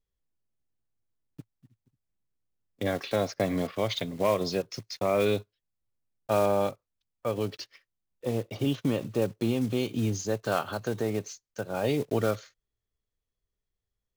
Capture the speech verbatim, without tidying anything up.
Ja klar, das kann ich mir vorstellen. Wow, das ist ja total, äh, verrückt. Äh, hilf mir, der B M W Isetta, hatte der jetzt drei oder